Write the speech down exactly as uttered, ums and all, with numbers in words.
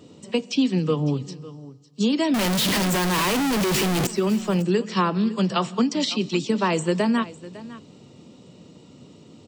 Perspektiven beruht. Jeder Mensch kann seine eigene Definition von Glück haben und auf unterschiedliche Weise danach